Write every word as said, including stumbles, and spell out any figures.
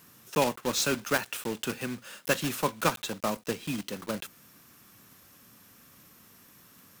thought was so dreadful to him that he forgot about the heat and went